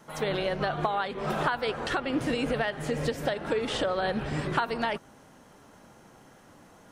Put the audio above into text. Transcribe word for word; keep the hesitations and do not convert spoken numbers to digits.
Really, and that by having coming to these events is just so crucial, and having that